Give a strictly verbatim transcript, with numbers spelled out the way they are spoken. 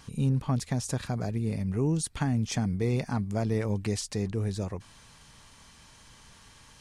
این پادکست خبری امروز پنج شنبه اول آگوست دو هزار و